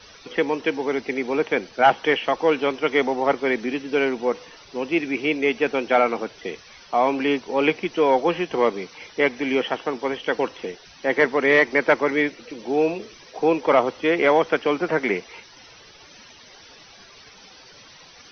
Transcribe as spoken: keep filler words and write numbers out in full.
মন্তব্য করে তিনি বলেছেন, রাষ্ট্রের সকল যন্ত্রকে ব্যবহার করে বিরোধী দলের উপর নজিরবিহীন নির্যাতন চালানো হচ্ছে। আওয়ামী লীগ অলিখিত অঘোষিতভাবে একদলীয় শাসন প্রতিষ্ঠা করছে। একের পর এক নেতাকর্মীর গুম খুন করা হচ্ছে। এই অবস্থা চলতে থাকলে